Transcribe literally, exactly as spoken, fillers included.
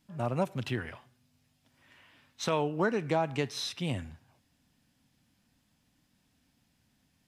Not enough material. So where did God get skin?